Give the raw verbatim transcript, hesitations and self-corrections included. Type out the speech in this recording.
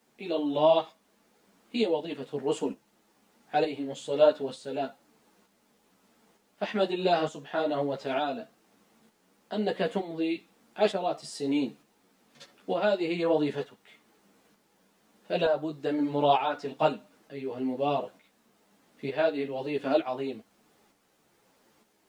إلى الله هي وظيفة الرسل عليهم الصلاة والسلام. فاحمد الله سبحانه وتعالى أنك تمضي عشرات السنين وهذه هي وظيفتك، فلا بد من مراعاة القلب أيها المبارك في هذه الوظيفة العظيمة.